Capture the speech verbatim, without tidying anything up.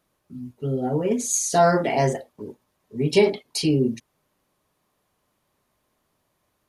Blois served as regent to